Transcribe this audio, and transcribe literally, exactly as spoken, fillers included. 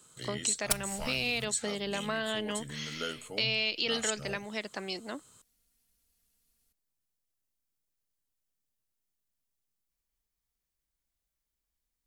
conquistar a una mujer o pedirle la mano, eh, y el rol de la mujer también, ¿no?